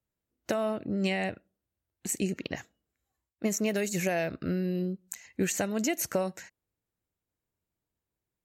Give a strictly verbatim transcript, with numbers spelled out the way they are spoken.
to nie z ich winy. Więc nie dość, że mm, już samo dziecko